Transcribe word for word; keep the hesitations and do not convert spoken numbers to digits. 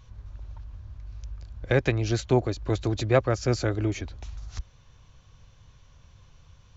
это не жестокость просто у тебя процессор глючит